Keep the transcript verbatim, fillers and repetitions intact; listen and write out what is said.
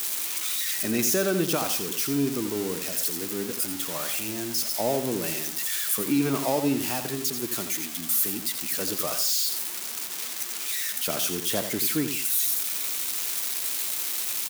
And they said unto Joshua, Truly the Lord hath delivered unto our hands all the land, for even all the inhabitants of the country do faint because of us. Joshua chapter three.